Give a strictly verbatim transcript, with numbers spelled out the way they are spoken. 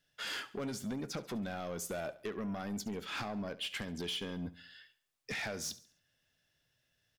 One is the thing that's helpful now is that it reminds me of how much transition has